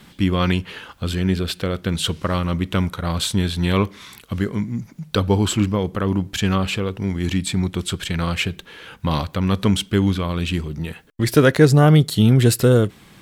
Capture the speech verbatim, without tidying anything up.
zpívány a ženy zastala ten soprán, aby tam krásně zněl, aby ta bohoslužba opravdu přinášela tomu věřícímu to, co přinášet má. Tam na tom zpěvu záleží hodně. Vy jste také známí tím, že jste